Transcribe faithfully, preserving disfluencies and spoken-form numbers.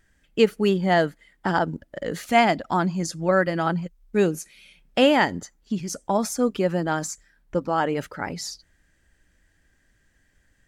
if we have um, fed on his word and on his truths. And he has also given us the body of Christ.